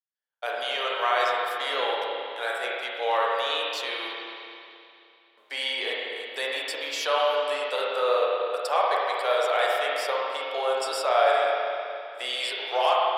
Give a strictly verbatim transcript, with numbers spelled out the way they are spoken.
a new and rising field, and I think people are need to be, they need to be shown the, the, the, the topic, because I think some people in society, these rock